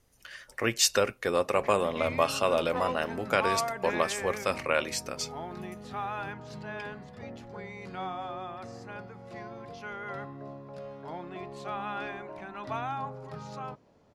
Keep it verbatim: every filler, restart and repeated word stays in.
Richter quedó atrapado en la embajada alemana en Bucarest por las fuerzas realistas.